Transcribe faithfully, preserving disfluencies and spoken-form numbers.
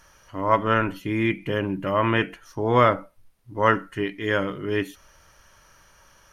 Haben Sie denn damit vor?, wollte er wissen.